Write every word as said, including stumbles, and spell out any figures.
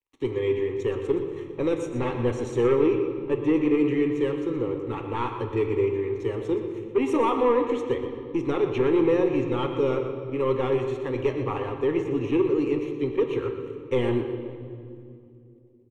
thing than Adrian Sampson, and that's not necessarily a dig at Adrian Sampson, though it's not not a dig at Adrian Sampson, but he's a lot more interesting. He's not a journeyman, he's not the, you know, a guy who's just kind of getting by out there. He's a legitimately interesting pitcher, and